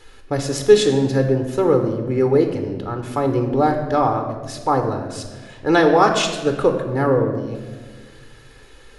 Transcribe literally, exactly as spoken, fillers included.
My suspicions had been thoroughly reawakened on finding Black Dog at the spyglass, and I watched the cook narrowly.